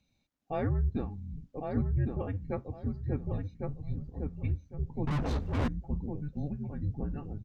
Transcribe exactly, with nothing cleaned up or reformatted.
Iron absolvierte ein klassisches Terrain-Kunststudium an der Konservatorium eines kleiner